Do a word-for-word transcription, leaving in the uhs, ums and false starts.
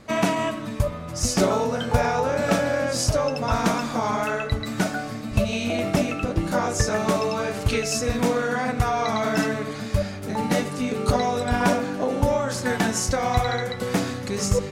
Stolen valor stole my heart. He'd be Picasso if kissing were an art. And if you call him out, a war's gonna start. 'Cause